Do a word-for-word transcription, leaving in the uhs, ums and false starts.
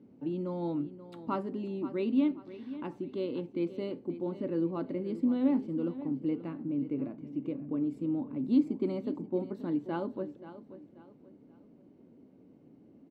vino Positively Radiant, así que este ese cupón se redujo a tres diecinueve, haciéndolos completamente gratis. Así que buenísimo allí. Si tienen ese cupón personalizado, pues